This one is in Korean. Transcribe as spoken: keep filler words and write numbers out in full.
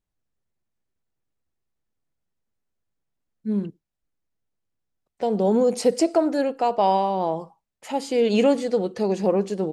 음. 일단 너무 죄책감 들을까 봐 사실 이러지도 못하고 저러지도